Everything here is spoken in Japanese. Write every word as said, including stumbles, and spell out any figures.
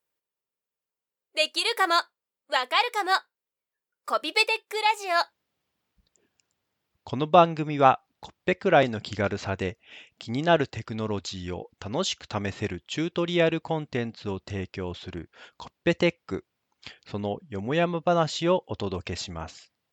できるかも、わかるかも。コピペテックラジオ。この番組はコッペくらいの気軽さで気になるテクノロジーを楽しく試せるチュートリアルコンテンツを提供するコッペテック、そのよもやま話をお届けします。